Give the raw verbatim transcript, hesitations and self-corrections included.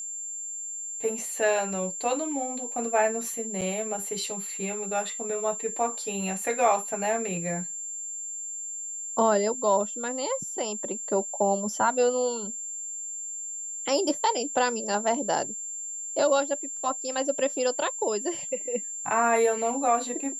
Pensando, todo mundo quando vai no cinema, assistir um filme, gosta de comer uma pipoquinha. Você gosta, né, amiga? Olha, eu gosto, mas nem é sempre que eu como, sabe? Eu não. É indiferente pra mim, na verdade. Eu gosto da pipoquinha, mas eu prefiro outra coisa. Ai, eu não gosto de